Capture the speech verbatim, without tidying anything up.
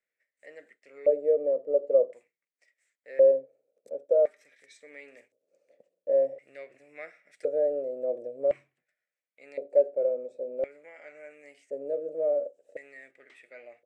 ένα πληκτρολόγιο με απλό τρόπο. Ε, αυτά που θα χρειαστούμε είναι ε, ενόπνευμα. Αυτό δεν είναι ενόπνευμα, είναι κάτι παρόμοιο στο ενόπνευμα, αλλά αν έχετε ενόπνευμα θα είναι πολύ πιο καλά.